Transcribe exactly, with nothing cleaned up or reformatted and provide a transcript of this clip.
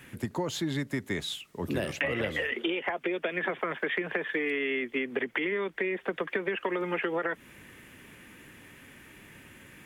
Δικός συζητητής ο κύριος ναι, Πολέμου. Ε, είχα πει όταν ήσασταν στη σύνθεση την τριπλή ότι είστε το πιο δύσκολο δημοσιογράφο.